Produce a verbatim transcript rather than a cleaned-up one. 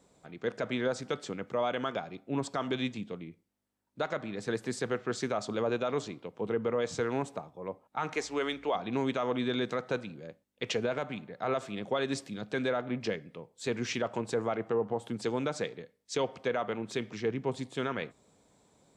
per capire la situazione e provare magari uno scambio di titoli. Da capire se le stesse perplessità sollevate da Roseto potrebbero essere un ostacolo anche su eventuali nuovi tavoli delle trattative, e c'è da capire alla fine quale destino attenderà Agrigento, se riuscirà a conservare il proprio posto in seconda serie, se opterà per un semplice riposizionamento.